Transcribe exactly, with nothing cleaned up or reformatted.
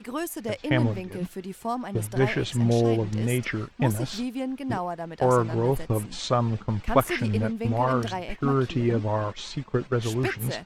Die Größe der Innenwinkel für die Form eines Dreiecks entscheidend ist, muss sich Vivian genauer damit auseinandersetzen. Kannst du die Innenwinkel im Dreieck markieren? Spitze